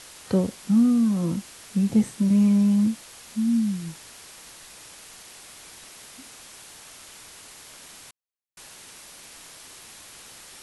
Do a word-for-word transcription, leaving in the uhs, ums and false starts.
と、うん、いいですね。うん。